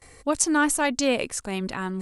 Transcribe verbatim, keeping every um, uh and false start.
"What a nice idea!" exclaimed Anne.